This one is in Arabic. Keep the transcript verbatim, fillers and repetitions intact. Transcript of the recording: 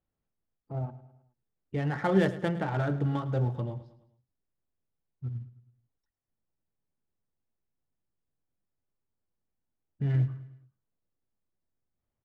اه، يعني احاول استمتع على قد ما اقدر وخلاص. مم. مم.